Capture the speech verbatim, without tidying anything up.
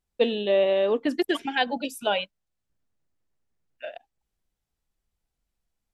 في الورك سبيس اسمها جوجل سلايد.